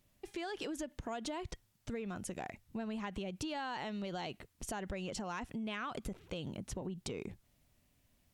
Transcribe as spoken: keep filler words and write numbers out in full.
I feel like it was a project three months ago when we had the idea and we like started bringing it to life. Now it's a thing. It's what we do.